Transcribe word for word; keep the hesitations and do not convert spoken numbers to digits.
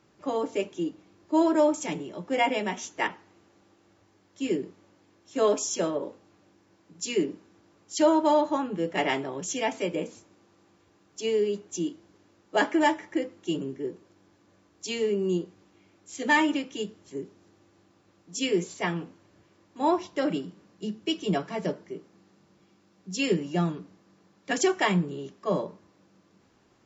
功績、功労者に贈られました。きゅう、表彰。じゅう、消防本部からのお知らせです。じゅういち、ワクワククッキング。じゅうに、スマイルキッズ。じゅうさん、もう一人、一匹の家族。じゅうよん、図書館に行こう。